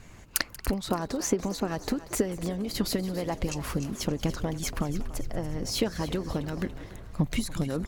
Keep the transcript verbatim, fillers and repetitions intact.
Bonsoir à tous et bonsoir à toutes, bienvenue sur ce nouvel apérophonie sur le quatre-vingt-dix point huit euh, sur Radio Grenoble, Campus Grenoble.